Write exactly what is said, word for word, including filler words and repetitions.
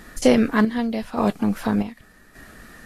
ist er im Anhang der Verordnung vermerkt.